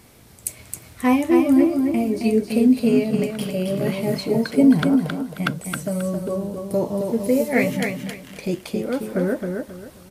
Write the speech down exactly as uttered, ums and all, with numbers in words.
Hi everyone, as you can hear, Michaela has woken up, and so we'll go over there and take care of her.